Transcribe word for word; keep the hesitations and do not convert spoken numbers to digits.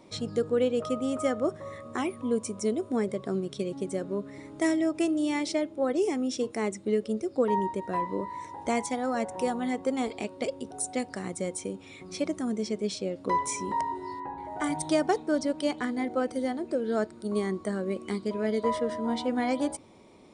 সিদ্ধ করে রেখে দিয়ে যাব আর লুচির জন্য ময়দাটাও মেখে রেখে যাব। তাহলে ওকে নিয়ে আসার পরে আমি সেই কাজগুলো কিন্তু করে নিতে পারবো। তাছাড়াও আজকে আমার হাতে না একটা এক্সট্রা কাজ আছে, সেটা তোমাদের সাথে শেয়ার করছি। আজকে আবার তোজোকে আনার পথে জানো তো রথ কিনে আনতে হবে। আগের বারে তো শ্বশুরমশাই মারা গেছে,